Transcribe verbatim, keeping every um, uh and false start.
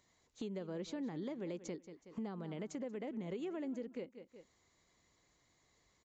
இந்த வருஷம் நல்ல விளைச்சல். நாம நினைச்சதை விட நிறைய விளைஞ்சிருக்கு.